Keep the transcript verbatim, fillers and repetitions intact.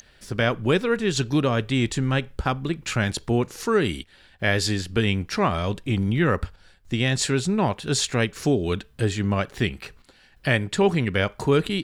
It's about whether it is a good idea to make public transport free, as is being trialled in Europe. The answer is not as straightforward as you might think. And talking about quirky,